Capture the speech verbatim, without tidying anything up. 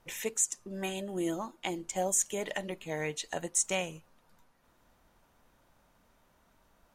fixed main wheel and tail skid undercarriage of its day.